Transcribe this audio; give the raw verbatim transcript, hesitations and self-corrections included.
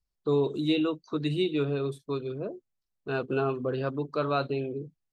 तो ये लोग खुद ही जो है उसको जो है अपना बढ़िया बुक करवा देंगे।